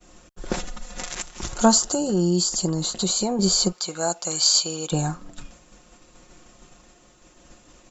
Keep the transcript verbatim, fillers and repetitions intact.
простые истины сто семьдесят девятая серия